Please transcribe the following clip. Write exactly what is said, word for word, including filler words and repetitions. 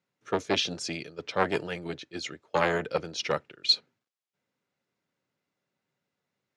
Proficiency in the target language is required of instructors.